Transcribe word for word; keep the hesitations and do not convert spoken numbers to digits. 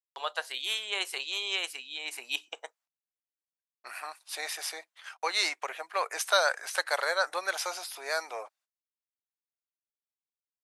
mota seguía y seguía y seguía y seguía. Uh-huh. Sí, sí, sí. Oye, y por ejemplo, esta, esta carrera, ¿dónde la estás estudiando?